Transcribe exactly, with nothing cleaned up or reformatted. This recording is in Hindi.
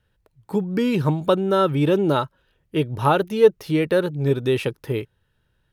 गुब्बी हम्पन्ना वीरन्ना एक भारतीय थिएटर निर्देशक थे।